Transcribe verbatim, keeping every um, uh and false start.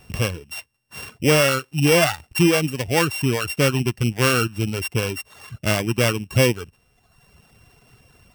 page. Where, yeah, two ends of the horseshoe are starting to converge in this case uh, regarding COVID.